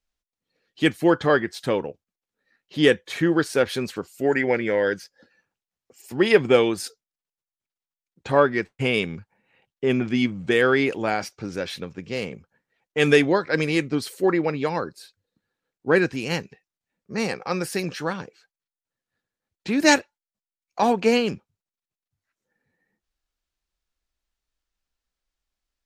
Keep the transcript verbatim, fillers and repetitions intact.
He had four targets total. He had two receptions for forty-one yards. Three of those targets came in the very last possession of the game. And they worked. I mean, he had those forty-one yards right at the end. Man, on the same drive. Do that all game.